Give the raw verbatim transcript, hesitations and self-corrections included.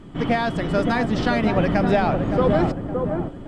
The casting, so it's nice and shiny when it comes out.